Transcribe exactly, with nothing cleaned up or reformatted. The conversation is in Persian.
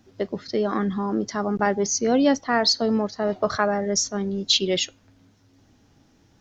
به گفته آنها میتوان بر بسیاری از ترس‌های مرتبط با خبررسانی چیره شد.